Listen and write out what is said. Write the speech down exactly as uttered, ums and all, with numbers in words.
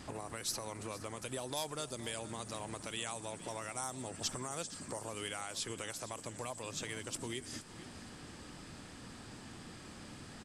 la resta doncs, de material d'obra, també el, el material del clavegueram, les canonades, però reduirà, ha sigut aquesta part temporal, però de seguida que es pugui